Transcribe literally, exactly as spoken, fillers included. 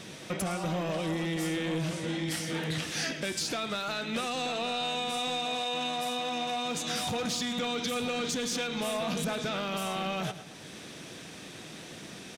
تنهایی اجتمع الناس خورشید و جلو چشم ماه زدن